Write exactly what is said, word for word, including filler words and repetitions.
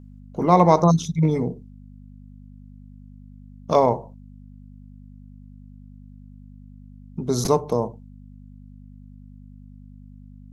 كلها على بعضها عشرين يوم. اه بالظبط اه.